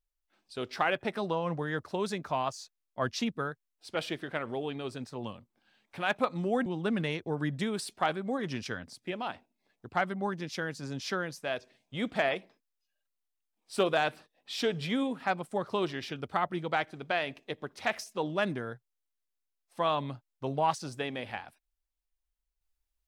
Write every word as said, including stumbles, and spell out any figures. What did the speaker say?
So try to pick a loan where your closing costs are cheaper, especially if you're kind of rolling those into the loan. Can I put more to eliminate or reduce private mortgage insurance, P M I? Your private mortgage insurance is insurance that you pay so that should you have a foreclosure, should the property go back to the bank, it protects the lender from the losses they may have.